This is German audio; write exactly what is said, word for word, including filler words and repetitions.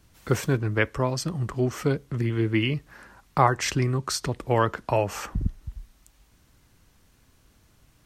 Öffne den Webbrowser und rufe w w w punkt arch linux punkt org auf.